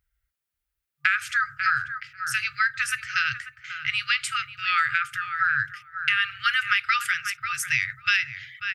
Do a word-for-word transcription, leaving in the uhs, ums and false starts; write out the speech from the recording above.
After work. So he worked as a cook, and he went to a bar after work, and one of my girlfriends was there, but